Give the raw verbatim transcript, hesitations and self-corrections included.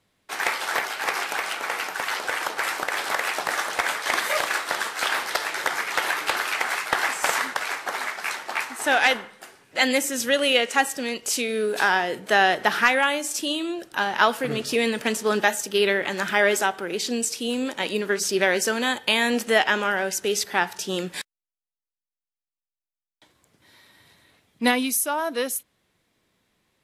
So I, and this is really a testament to uh, the, the HiRISE team, uh, Alfred McEwen, the principal investigator, and the HiRISE operations team at University of Arizona, and the M R O spacecraft team. Now you saw this